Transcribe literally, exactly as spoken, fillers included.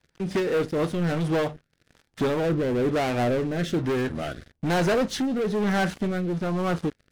اینکه ارتباطمون هنوز با جناب آقای بابایی برقرار نشده. بله. نظرت چی بود راجع به حرفی که من گفتم محمد؟